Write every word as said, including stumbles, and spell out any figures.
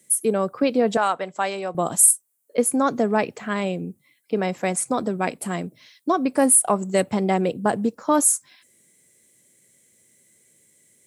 you know, quit your job and fire your boss. It's not the right time. Okay, my friends, not the right time. Not because of the pandemic, but because